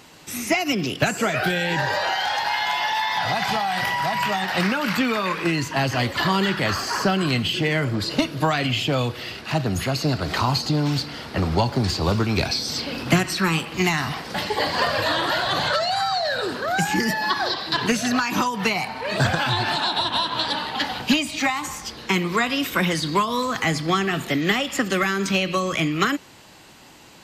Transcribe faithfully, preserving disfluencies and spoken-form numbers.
seventies. That's right, babe. That's right, that's right. And no duo is as iconic as Sonny and Cher, whose hit variety show had them dressing up in costumes and welcoming celebrity guests. That's right. Now, this is, this is my whole bit. He's dressed and ready for his role as one of the Knights of the Round Table in Monday.